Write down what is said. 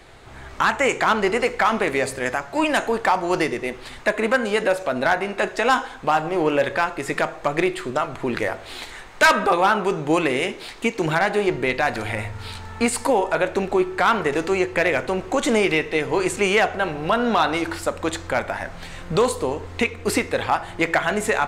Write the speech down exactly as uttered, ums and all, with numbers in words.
आते काम देते थे, काम पे व्यस्त रहता, कोई ना कोई काम वो दे देते। तकरीबन ये दस पंद्रह दिन तक चला, बाद में वो लड़का किसी का पगड़ी छूना भूल गया। तब भगवान बुद्ध बोले कि तुम्हारा जो ये बेटा जो है, इसको अगर तुम कोई काम दे दो तो ये करेगा, तुम कुछ नहीं देते हो इसलिए ये अपना मन मानी सब कुछ करता है। दोस्तों ठीक उसी तरह ये कहानी से आप